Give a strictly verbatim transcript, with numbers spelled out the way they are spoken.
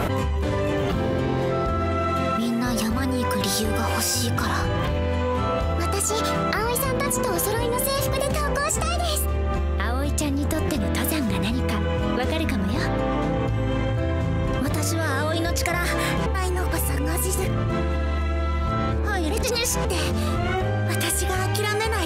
みんな山に行く理由が欲しいから。私、葵さんたちとお揃いの制服で登校したいです。葵ちゃんにとっての登山が何かわかるかもよ。私は葵の力愛のおばさんが지지あゆれちにして私が諦めない